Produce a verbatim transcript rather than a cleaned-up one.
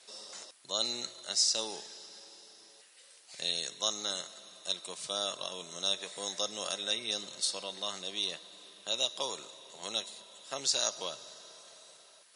ظن السوء، ظن الكفار أو المنافقون ظنوا أن لن ينصر الله نبيه، هذا قول، وهناك خمسة أقوال.